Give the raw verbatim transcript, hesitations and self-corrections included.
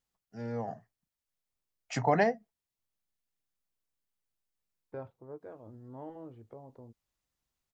Euh, Tu connais? Dark Vader? Non, j'ai pas entendu.